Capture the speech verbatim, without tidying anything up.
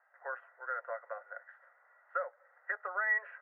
Of course, we're going to talk about next. So, hit the range,